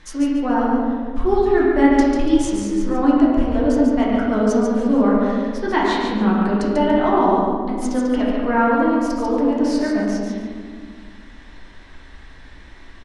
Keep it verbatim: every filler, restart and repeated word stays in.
Sweetwell pulled her bed to pieces, throwing the pillows and bedclothes on the floor so that she should not go to bed at all, and still kept growling and scolding at the servants.